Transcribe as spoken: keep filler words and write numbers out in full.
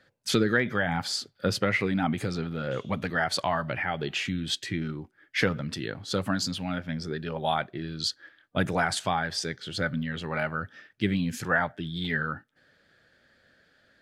So they're great graphs, especially not because of the what the graphs are, but how they choose to show them to you. So for instance, one of the things that they do a lot is like the last five, six or seven years or whatever, giving you throughout the year